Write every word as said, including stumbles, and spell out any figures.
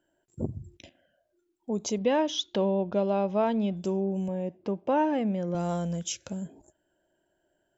у тебя что голова не думает тупая миланочка